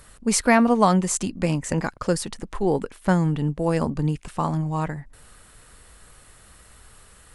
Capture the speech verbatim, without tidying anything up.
We scrambled along the steep banks and got closer to the pool that foamed and boiled beneath the falling water.